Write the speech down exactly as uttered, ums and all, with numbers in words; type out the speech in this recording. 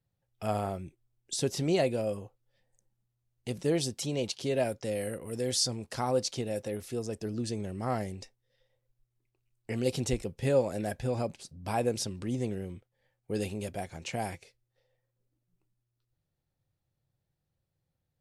Um, so to me, I go, if there's a teenage kid out there or there's some college kid out there who feels like they're losing their mind, and they can take a pill and that pill helps buy them some breathing room where they can get back on track,